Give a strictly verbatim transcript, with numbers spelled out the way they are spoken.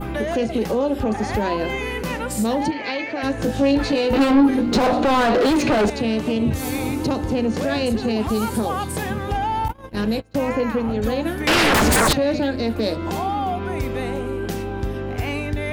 successfully all across Australia. Multi-A-Class Supreme Champion, Top five East Coast Champion, Top ten Australian Champion Colt. Our next horse entering the arena is Cherto F F.